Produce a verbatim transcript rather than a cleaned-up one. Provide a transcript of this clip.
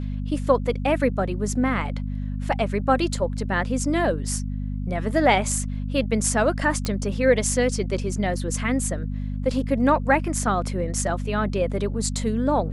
He thought that everybody was mad, for everybody talked about his nose. Nevertheless, he had been so accustomed to hear it asserted that his nose was handsome that he could not reconcile to himself the idea that it was too long.